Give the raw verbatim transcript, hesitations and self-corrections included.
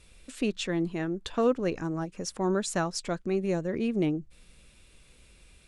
A feature in him, totally unlike his former self, struck me the other evening.